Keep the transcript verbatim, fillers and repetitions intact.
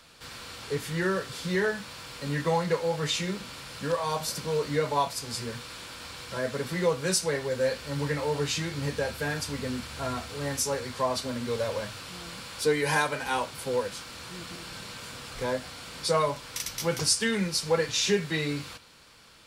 if you're here and you're going to overshoot, your obstacle, you have obstacles here, right? But if we go this way with it and we're going to overshoot and hit that fence, we can uh, land slightly crosswind and go that way. Mm-hmm. So you have an out for it. Mm-hmm. Okay? So with the students, what it should be